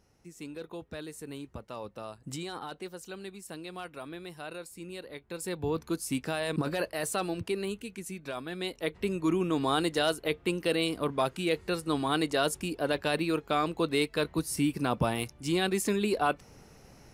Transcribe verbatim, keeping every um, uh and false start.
किसी सिंगर को पहले से नहीं पता होता। जी हाँ, आतिफ असलम ने भी संगे मार ड्रामे में हर हर सीनियर एक्टर से बहुत कुछ सीखा है, मगर ऐसा मुमकिन नहीं कि किसी ड्रामे में एक्टिंग गुरु नुमान एजाज एक्टिंग करें और बाकी एक्टर्स नुमान एजाज की अदाकारी और काम को देखकर कुछ सीख ना पाएं। जी हाँ, रिसेंटली